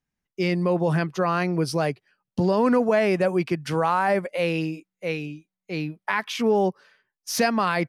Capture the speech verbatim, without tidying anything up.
in mobile hemp drying was like blown away that we could drive a, a, a actual semi